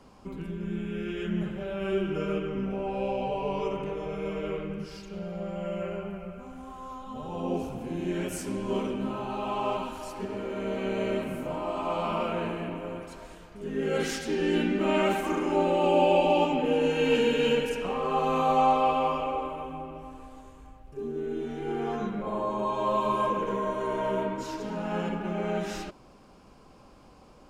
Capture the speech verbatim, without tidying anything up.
Dem hellen Morgenstern, auch wir zur Nacht geweihet, der Stimme froh mit an. Der Morgenstern bescheint.